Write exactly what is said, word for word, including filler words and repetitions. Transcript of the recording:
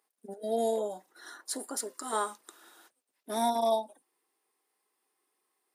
おお、そっかそっか。ああ。